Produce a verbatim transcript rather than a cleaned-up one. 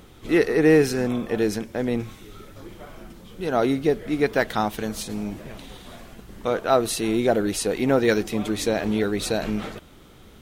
It, it is, and it isn't. I mean, you know, you get you get that confidence, and but obviously you got to reset. You know, the other team's resetting, you're resetting.